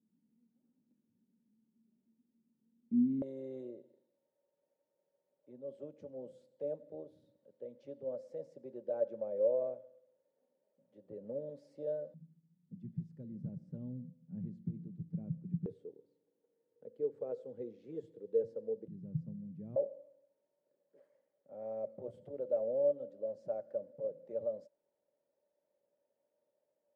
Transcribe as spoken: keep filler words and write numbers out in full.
E, e nos últimos tempos tem tido uma sensibilidade maior de denúncia, de fiscalização a respeito do tráfico de pessoas. Aqui eu faço um registro dessa mobilização mundial, a postura da ONU de lançar a campanha, ter lançado